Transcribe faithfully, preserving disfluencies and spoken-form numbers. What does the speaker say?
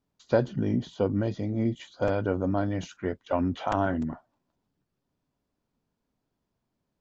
steadily submitting each third of the manuscript on time.